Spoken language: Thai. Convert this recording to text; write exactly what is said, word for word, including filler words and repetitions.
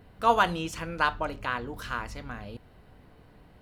ก็วันนี้ฉันรับบริการลูกค้าใช่ไหม